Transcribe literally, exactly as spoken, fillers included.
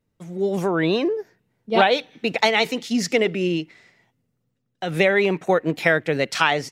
Wolverine, yep. right? And I think he's going to be a very important character that ties